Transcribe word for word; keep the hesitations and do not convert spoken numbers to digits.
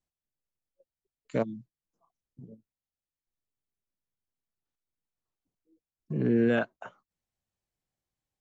كم؟ لا.